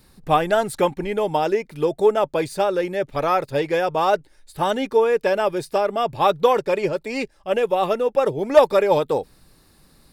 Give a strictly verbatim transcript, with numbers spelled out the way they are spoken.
Finance કંપનીનો માલિક લોકોના પૈસા લઈને ફરાર થઈ ગયા બાદ સ્થાનિકોએ તેના વિસ્તારમાં ભાગદોડ કરી હતી અને વાહનો પર હુમલો કર્યો હતો.